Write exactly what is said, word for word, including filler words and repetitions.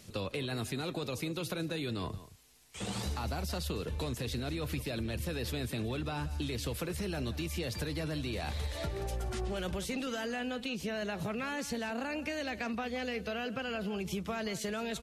En la Nacional cuatrocientos treinta y uno. Adarsa Sur, concesionario oficial Mercedes-Benz en Huelva, les ofrece la noticia estrella del día. Bueno, pues sin duda la noticia de la jornada es el arranque de la campaña electoral para las municipales. Se lo han